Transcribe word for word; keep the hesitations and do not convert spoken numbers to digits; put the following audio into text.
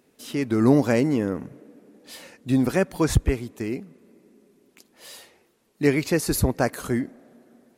de long règne, d'une vraie prospérité. Les richesses se sont accrues,